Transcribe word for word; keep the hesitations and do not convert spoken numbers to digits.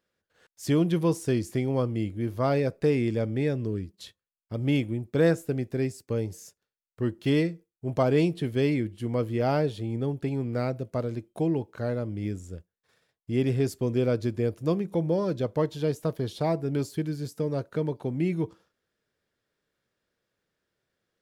Se um de vocês tem um amigo e vai até ele à meia-noite, amigo, empresta-me três pães, porque um parente veio de uma viagem e não tenho nada para lhe colocar à mesa. E ele responderá de dentro, não me incomode, a porta já está fechada, meus filhos estão na cama comigo.